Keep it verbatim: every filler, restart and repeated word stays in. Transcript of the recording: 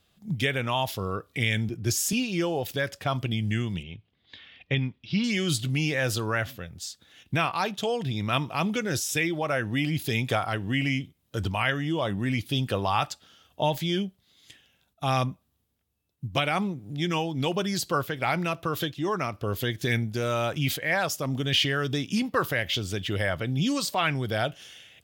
get an offer, and the C E O of that company knew me, and he used me as a reference. Now, I told him, I'm I'm going to say what I really think. I, I really admire you. I really think a lot of you. Um, but I'm, you know, nobody's perfect. I'm not perfect. You're not perfect. And uh, if asked, I'm going to share the imperfections that you have. And he was fine with that.